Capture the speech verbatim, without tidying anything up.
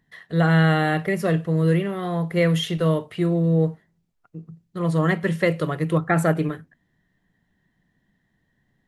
La, che ne so, il pomodorino che è uscito più, non lo so, non è perfetto, ma che tu a casa ti... ma-